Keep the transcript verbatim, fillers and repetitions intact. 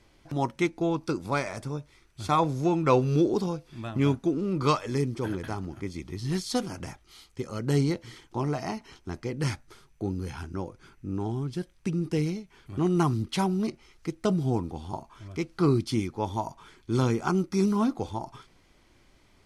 Một cái cô tự vệ thôi, sao vuông đầu mũ thôi, vâng, nhưng vâng. cũng gợi lên cho người ta một cái gì đấy rất rất là đẹp. Thì ở đây ấy, có lẽ là cái đẹp của người Hà Nội nó rất tinh tế, vâng. nó nằm trong ấy cái tâm hồn của họ, vâng. cái cử chỉ của họ, lời ăn tiếng nói của họ.